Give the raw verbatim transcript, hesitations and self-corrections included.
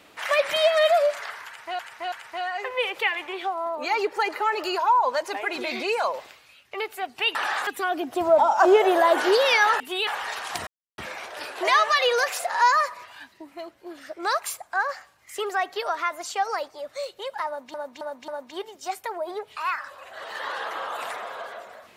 My piano. I'm at Carnegie Hall. Yeah, you played Carnegie Hall. That's a pretty big deal. And it's a big talking to a uh, beauty like you. you. Nobody looks uh looks uh seems like you or has a show like you. You have a, a, a, a beauty just the way you are.